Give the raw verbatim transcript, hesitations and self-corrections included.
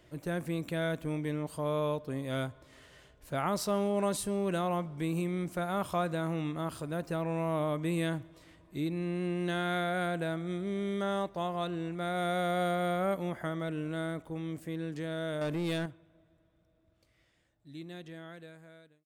المؤتفكات بالخاطئة فعصوا رسول ربهم فأخذهم أخذة رابية إنا لما طغى الماء حملناكم في الجارية لنجعلها